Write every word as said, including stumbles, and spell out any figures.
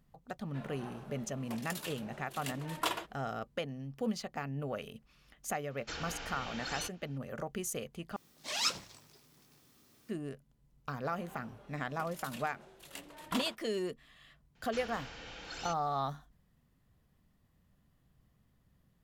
รัฐมนตรีเบนจามินนั่นเองนะคะตอนนั้น เอ่อ เป็นผู้บัญชาการหน่วยไซเรตมัสคาวนะคะซึ่งเป็นหน่วยรบพิเศษที่เขาคืออ่าเล่าให้ฟังนะคะเล่าให้ฟังว่านี่คือเขาเรียกว่าเอ่อ